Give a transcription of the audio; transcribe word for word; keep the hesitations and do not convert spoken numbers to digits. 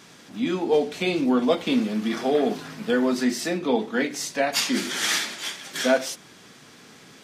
You, O king, were looking, and behold, there was a single great statue. That's